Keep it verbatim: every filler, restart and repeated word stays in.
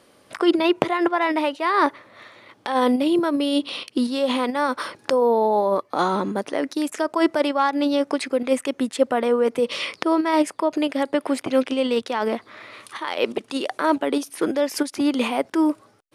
कोई नई फ्रेंड व्रेंड है क्या? अ, नहीं मम्मी, ये है ना तो अ, मतलब कि इसका कोई परिवार नहीं है, कुछ गुंडे इसके पीछे पड़े हुए थे तो मैं इसको अपने घर पे कुछ दिनों के लिए लेके आ गया। हाय बिटिया, बड़ी सुंदर सुशील है तू।